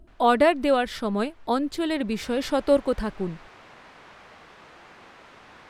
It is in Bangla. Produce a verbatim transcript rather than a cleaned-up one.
অর্ডার দেওয়ার সময় অঞ্চলের বিষয়ে সতর্ক থাকুন।